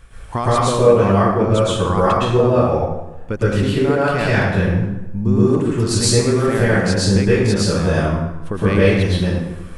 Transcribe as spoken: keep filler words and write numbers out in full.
Crossbow and arquebus were brought to a level, but the Huguenot captain, moved with the singular fairness and bigness of them, forbade his men.